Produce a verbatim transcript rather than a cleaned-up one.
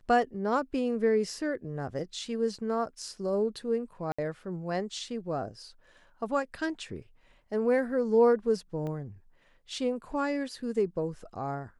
But not being very certain of it, she was not slow to inquire from whence she was, of what country, and where her lord was born. She inquires who they both are.